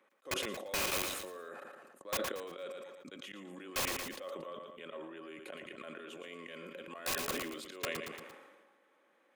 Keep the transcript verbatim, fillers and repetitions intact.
coaching qualities for Vlatko that, that you really, you talk about, you know, really kind of getting under his wing and admiring what he was doing.